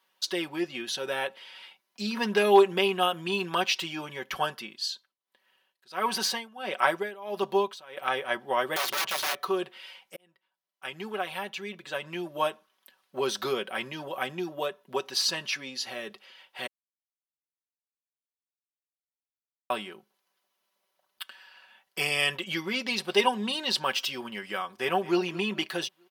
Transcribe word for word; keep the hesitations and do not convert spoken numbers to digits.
stay with you, so that even though it may not mean much to you in your twenties, because I was the same way. I read all the books. I, I, I, I read as much as I could, and I knew what I had to read because I knew what was good. I knew I knew what, what the centuries had had value. And you read these, but they don't mean as much to you when you're young. They don't really mean because